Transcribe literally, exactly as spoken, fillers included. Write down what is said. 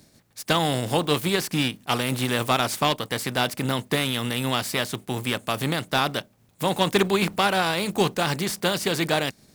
Estão rodovias que, além de levar asfalto até cidades que não tenham nenhum acesso por via pavimentada, vão contribuir para encurtar distâncias e garantir